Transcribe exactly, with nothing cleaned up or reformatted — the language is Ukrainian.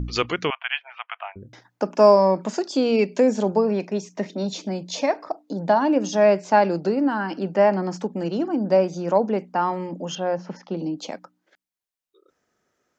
запитувати різні запитання. Тобто, по суті, ти зробив якийсь технічний чек, і далі вже ця людина йде на наступний рівень, де їй роблять там уже софтскільний чек.